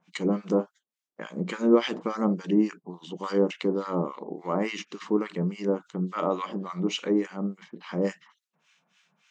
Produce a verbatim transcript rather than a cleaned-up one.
الكلام ده. يعني كان الواحد فعلًا بريء وصغير كده وعايش طفولة جميلة، كان بقى الواحد ما عندوش أي هَم في الحياة.